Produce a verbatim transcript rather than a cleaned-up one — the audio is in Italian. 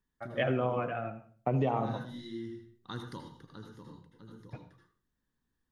E allora andiamo. Dai, al top, al top, al top.